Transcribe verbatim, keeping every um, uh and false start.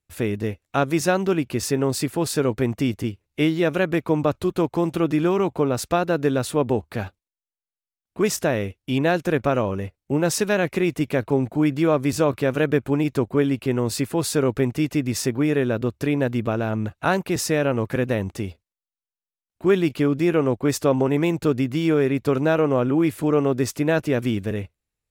fede, avvisandoli che se non si fossero pentiti, egli avrebbe combattuto contro di loro con la spada della sua bocca. Questa è, in altre parole, una severa critica con cui Dio avvisò che avrebbe punito quelli che non si fossero pentiti di seguire la dottrina di Balaam, anche se erano credenti. Quelli che udirono questo ammonimento di Dio e ritornarono a lui furono destinati a vivere,